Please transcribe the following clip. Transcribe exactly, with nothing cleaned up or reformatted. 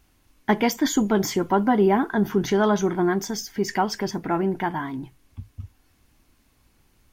Aquesta subvenció pot variar en funció de les ordenances fiscals que s'aprovin cada any.